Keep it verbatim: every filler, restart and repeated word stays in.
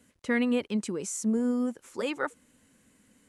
turning it into a smooth, flavorful